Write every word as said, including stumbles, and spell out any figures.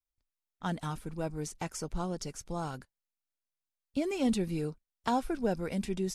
on Alfred Weber's Exopolitics blog. In the interview, Alfred Weber introduced